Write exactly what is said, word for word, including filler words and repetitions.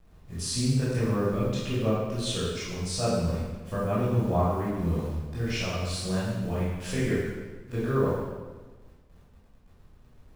It seemed that they were about to give up the search when suddenly, from out of the watery gloom, there shot a slim, white figure, the girl.